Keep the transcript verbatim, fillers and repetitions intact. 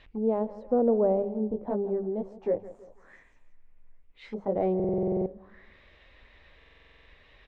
Yes, run away and become your mistress, she said angrily.